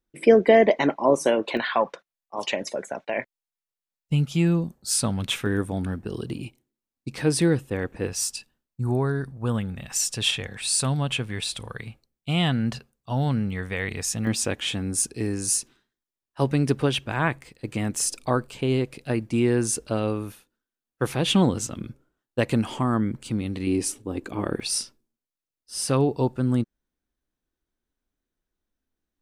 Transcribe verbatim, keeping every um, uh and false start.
feel good and also can help all trans folks out there. Thank you so much for your vulnerability. Because you're a therapist, your willingness to share so much of your story and own your various intersections is helping to push back against archaic ideas of professionalism that can harm communities like ours. So openly